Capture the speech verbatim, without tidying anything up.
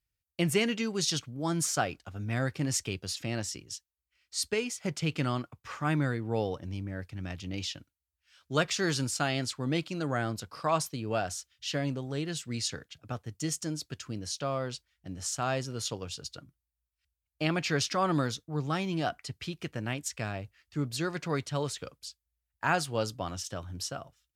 And Xanadu was just one site of American escapist fantasies. Space had taken on a primary role in the American imagination. Lecturers in science were making the rounds across the U S, sharing the latest research about the distance between the stars and the size of the solar system. Amateur astronomers were lining up to peek at the night sky through observatory telescopes, as was Bonestell himself.